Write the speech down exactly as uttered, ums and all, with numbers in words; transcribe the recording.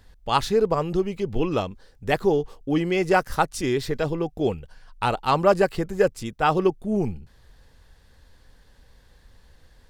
পাশের বান্ধবীকে বললাম, দেখো ওই মেয়ে যা খাচ্ছে সেটা হল কোণ, আর আমরা যা খেতে যাচ্ছি তা হল কুণ